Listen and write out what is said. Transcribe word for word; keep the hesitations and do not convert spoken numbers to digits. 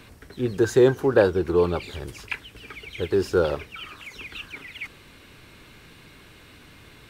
eat the same food as the grown-up hens. That is uh,